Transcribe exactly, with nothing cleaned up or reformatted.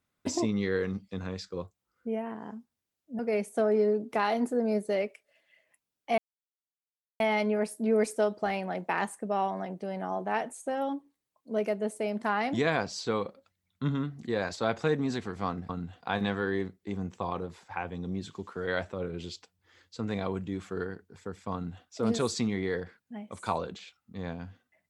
senior in, in high school. Yeah. Okay, so you got into the music, and, and you were you were still playing like basketball and like doing all that still, like at the same time? Yeah. So, mm-hmm, yeah. So I played music for fun. I never e- even thought of having a musical career. I thought it was just something I would do for for fun. So until senior year nice. Of college. Yeah.